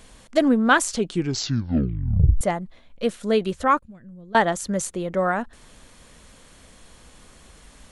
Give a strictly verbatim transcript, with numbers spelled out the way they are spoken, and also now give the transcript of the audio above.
Then we must take you to see them, said, if Lady Throckmorton will let us, Miss Theodora.